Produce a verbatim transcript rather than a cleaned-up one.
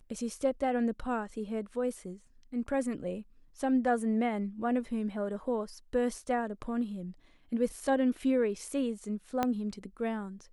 As he stepped out on the path he heard voices, and presently some dozen men, one of whom held a horse, burst out upon him, and with sudden fury seized and flung him to the ground.